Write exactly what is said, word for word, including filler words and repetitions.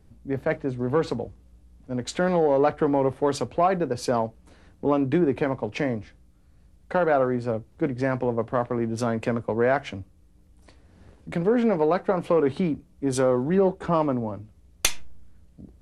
the effect is reversible. An external electromotive force applied to the cell will undo the chemical change. Car battery is a good example of a properly designed chemical reaction. The conversion of electron flow to heat is a real common one.